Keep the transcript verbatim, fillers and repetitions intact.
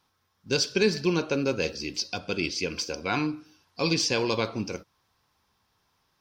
Després d'una tanda d'èxits a París i Amsterdam, el Liceu la va contractar.